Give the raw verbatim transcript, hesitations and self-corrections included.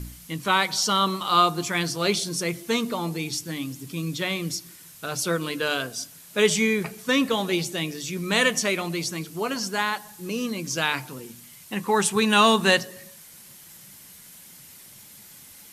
In fact, some of the translations say, think on these things. The King James uh, certainly does. But as you think on these things, as you meditate on these things, what does that mean exactly? And of course, we know that